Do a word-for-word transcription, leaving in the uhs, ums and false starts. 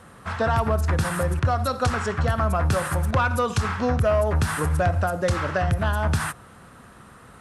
After Hours che non mi ricordo come si chiama, ma dopo guardo su Google Roberta De Verdena.